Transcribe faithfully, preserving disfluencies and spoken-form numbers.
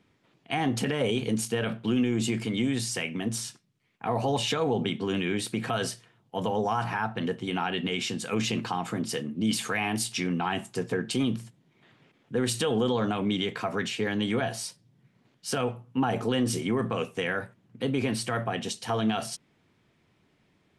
And today, instead of Blue News You Can Use segments, our whole show will be Blue News because although a lot happened at the United Nations Ocean Conference in Nice, France, June ninth to thirteenth, there was still little or no media coverage here in the U S. So, Mike, Lindsay, you were both there. Maybe you can start by just telling us